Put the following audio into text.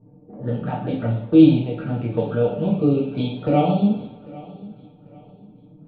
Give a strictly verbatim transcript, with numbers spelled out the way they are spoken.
ลำดับที่แปดปีในครั้งที่หกโลกนั่นคือตีกรอง